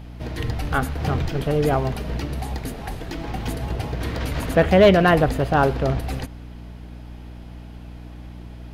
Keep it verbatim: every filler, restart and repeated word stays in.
Ah, no, non ci arriviamo. Perché lei non ha il doppio salto.